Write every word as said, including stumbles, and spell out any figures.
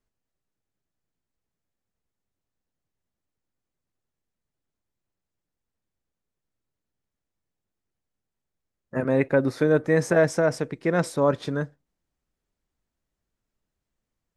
A América do Sul ainda tem essa, essa, essa pequena sorte, né?